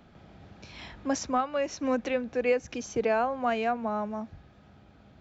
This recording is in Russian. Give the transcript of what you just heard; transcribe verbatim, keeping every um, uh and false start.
мы с мамой смотрим турецкий сериал моя мама